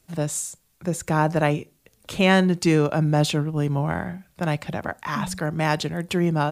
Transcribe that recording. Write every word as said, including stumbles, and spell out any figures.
this this God that I can do immeasurably more than I could ever ask or imagine or dream of.